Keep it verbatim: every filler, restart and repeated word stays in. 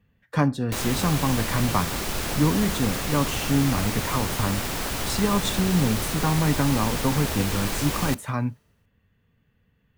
看着斜上方的看板，犹豫着要吃哪一个套餐，是要吃每次到麦当劳都会点的鸡块餐，